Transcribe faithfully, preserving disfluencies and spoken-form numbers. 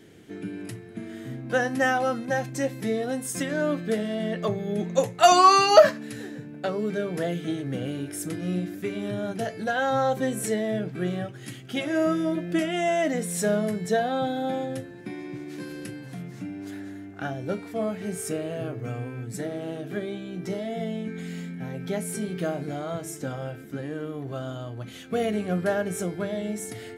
But now I'm left to feeling stupid. Oh, oh, oh! Oh, the way he makes me feel that love isn't real. Cupid is so dumb. I look for his arrows every day. I guess he got lost or flew away. Waiting around is a waste.